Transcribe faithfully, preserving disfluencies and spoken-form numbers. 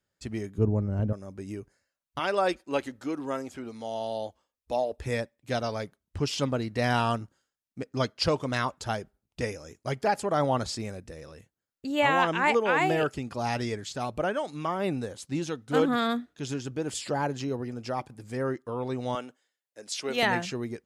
to be a good one, and I don't know about you. I like like a good running through the mall, ball pit, gotta like push somebody down, like choke them out type daily. Like that's what I want to see in a daily. Yeah, I want a I, little I, American Gladiator style, but I don't mind this. These are good because uh-huh. there's a bit of strategy. Are we going to drop at the very early one and swim yeah. to make sure we get